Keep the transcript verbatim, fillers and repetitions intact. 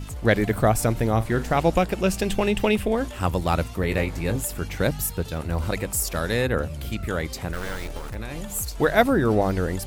Ready to cross something off your travel bucket list in twenty twenty-four? Have a lot of great ideas for trips but don't know how to get started or keep your itinerary organized? Wherever you're wandering,